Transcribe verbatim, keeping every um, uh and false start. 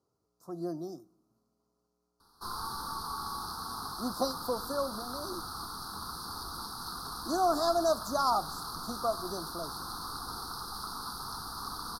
for your need. You can't fulfill your need. You don't have enough jobs to keep up with inflation.